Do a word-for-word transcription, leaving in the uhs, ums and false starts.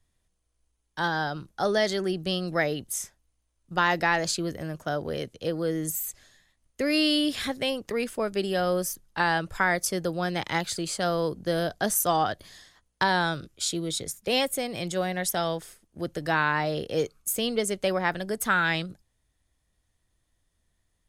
um, allegedly being raped by a guy that she was in the club with. It was three, I think three, four videos um, prior to the one that actually showed the assault. Um, she was just dancing, enjoying herself with the guy. It seemed as if they were having a good time.